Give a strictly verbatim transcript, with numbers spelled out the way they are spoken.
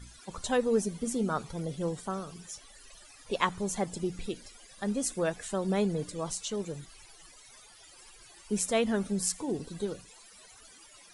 October was a busy month on the hill farms. The apples had to be picked, and this work fell mainly to us children. We stayed home from school to do it.